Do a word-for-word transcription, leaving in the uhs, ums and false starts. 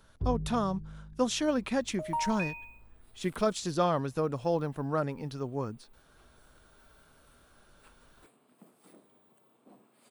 Oh, Tom, they'll surely catch you if you try it. She clutched his arm as though to hold him from running into the woods.